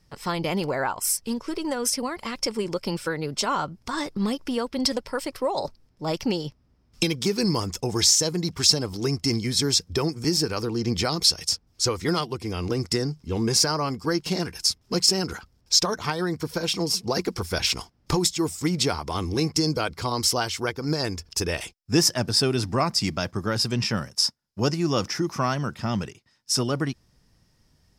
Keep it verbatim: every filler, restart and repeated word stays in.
find anywhere else, including those who aren't actively looking for a new job, but might be open to the perfect role, like me. In a given month, over seventy percent of LinkedIn users don't visit other leading job sites. So if you're not looking on LinkedIn, you'll miss out on great candidates, like Sandra. Start hiring professionals like a professional. Post your free job on linkedin.com slash recommend today. This episode is brought to you by Progressive Insurance. Whether you love true crime or comedy, celebrity...